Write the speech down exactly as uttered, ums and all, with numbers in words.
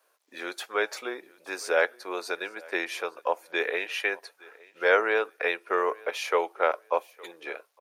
Ultimately, this act was an imitation of the ancient Mauryan Emperor Ashoka of India.